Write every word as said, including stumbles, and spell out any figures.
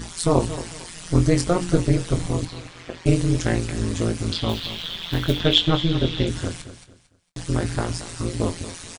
So, would they stop to bathe the horse, ate and drank and enjoyed themselves, I could touch nothing but paper. My fast was broken.